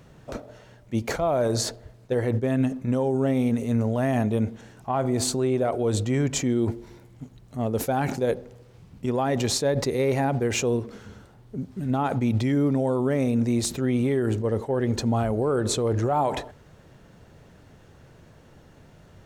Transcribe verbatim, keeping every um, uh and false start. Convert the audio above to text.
because there had been no rain in the land. And obviously that was due to uh, the fact that Elijah said to Ahab, there shall not be dew nor rain these three years, but according to my word. So a drought